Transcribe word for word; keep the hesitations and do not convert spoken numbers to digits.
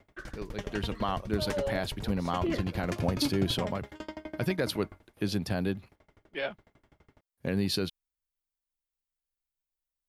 like there's a mount, there's like a pass between the mountains, and he kind of points to. So my, I think that's what is intended. Yeah. And he says,